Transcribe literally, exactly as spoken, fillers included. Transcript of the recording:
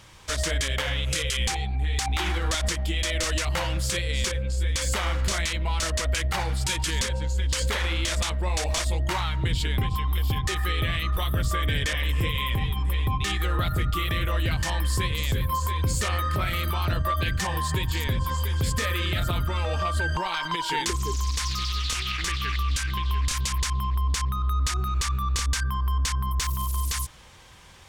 And it ain't hitting. Either out to get it or you're home sitting. Some claim honor, but they cold snitching. Steady as I roll, hustle, grind, mission. If it ain't progress, then it ain't hitting. Either out to get it or you're home sitting. Some claim honor, but they cold snitching. Steady as I roll, hustle, grind, mission.